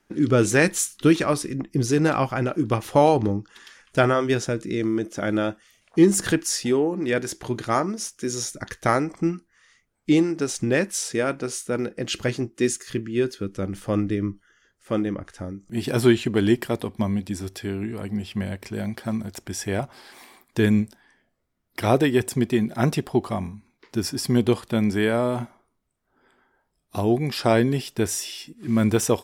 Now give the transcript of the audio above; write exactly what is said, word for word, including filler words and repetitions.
übersetzt, durchaus in, im Sinne auch einer Überformung. Dann haben wir es halt eben mit einer Inskription, ja, des Programms, dieses Aktanten in das Netz, ja, das dann entsprechend deskribiert wird dann von dem von dem Aktanten. Ich, also ich überlege gerade, ob man mit dieser Theorie eigentlich mehr erklären kann als bisher, denn gerade jetzt mit den Antiprogrammen, das ist mir doch dann sehr augenscheinlich, dass man das auch